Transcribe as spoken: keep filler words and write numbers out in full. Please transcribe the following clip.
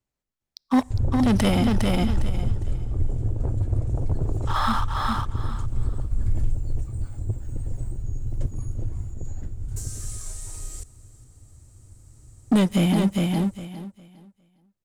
어, 어, 네네, 네네. 네네, 네네.